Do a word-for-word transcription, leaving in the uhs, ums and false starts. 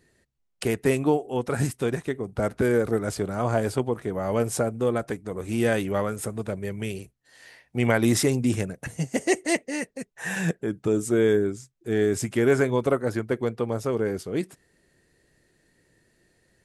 que tengo otras historias que contarte relacionadas a eso porque va avanzando la tecnología y va avanzando también mi, mi malicia indígena. Entonces, eh, si quieres, en otra ocasión te cuento más sobre eso, ¿viste?